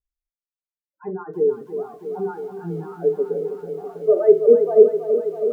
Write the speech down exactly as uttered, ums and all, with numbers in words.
I'm not doing it well. I'm not, I'm not, but like, it's like,